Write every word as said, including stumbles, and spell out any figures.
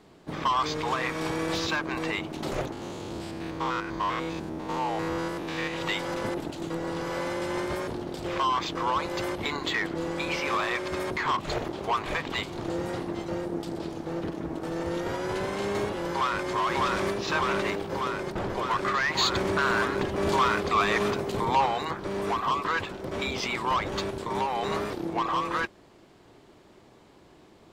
Fast left, seventy. fifty. Fast right, into. Easy left, cut, one fifty. Flat right, flat, seventy. Over crest, and flat left, long, one hundred. Easy right, long, one hundred.